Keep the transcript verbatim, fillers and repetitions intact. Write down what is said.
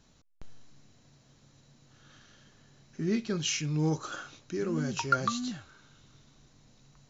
викин щенок первая часть